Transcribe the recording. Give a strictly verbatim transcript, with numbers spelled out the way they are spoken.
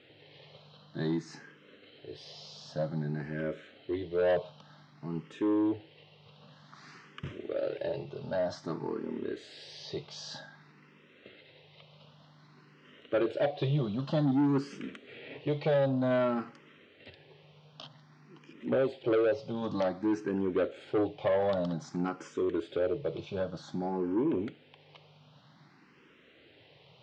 Ace is seven and a half reverb on two. Well, and the master volume is six. But it's up to you. You can use, you can, uh, most players do it like this, then you get full power and it's not so distorted. But if you have a small room,